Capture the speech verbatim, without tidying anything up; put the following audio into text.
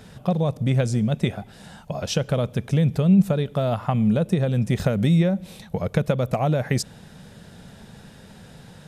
قرت بهزيمتها. وشكرت كلينتون فريق حملتها الانتخابية وكتبت على حساب